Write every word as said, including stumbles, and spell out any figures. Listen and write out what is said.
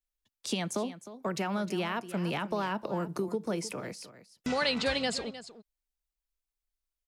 cancel, cancel or download, or download the app the from the Apple app or Google Play stores. Morning, joining us.